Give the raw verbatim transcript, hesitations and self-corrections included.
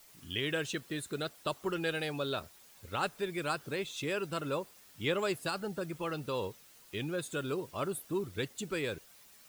Leadership తీసుకున్న తప్పుడు నిర్ణయం వల్ల రాత్రికి రాత్రే షేరు ధరలో ఇరవై శాతం తగ్గిపోవడంతో ఇన్వెస్టర్లు అరుస్తూ రెచ్చిపోయారు.